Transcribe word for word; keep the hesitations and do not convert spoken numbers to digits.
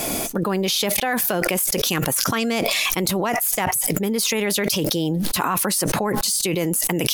We're going to shift our focus to campus climate and to what steps administrators are taking to offer support to students and the